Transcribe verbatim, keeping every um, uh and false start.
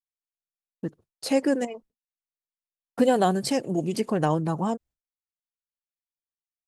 그 최근에 그냥 나는 책, 뭐 뮤지컬 나온다고 하면